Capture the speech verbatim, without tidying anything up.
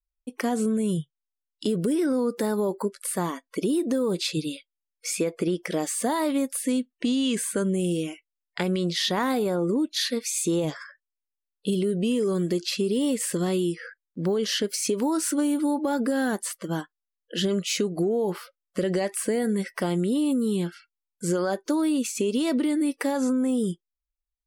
казны. И было у того купца три дочери, все три красавицы писаные, а меньшая лучше всех. И любил он дочерей своих больше всего своего богатства, жемчугов, драгоценных каменьев, золотой и серебряной казны.